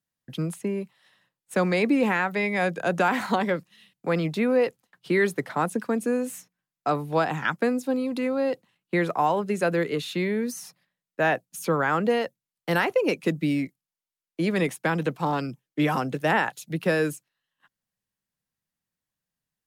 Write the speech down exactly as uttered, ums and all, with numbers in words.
urgency. So maybe having a, a dialogue of when you do it, here's the consequences of what happens when you do it. Here's all of these other issues that surround it. And I think it could be even expounded upon beyond that, because